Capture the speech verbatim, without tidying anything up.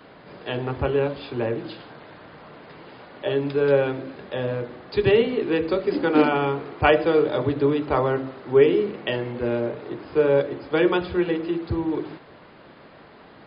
and Natalia Shulevich. And uh, uh, today the talk is gonna title uh, "We Do It Our Way," and uh, it's uh, it's very much related to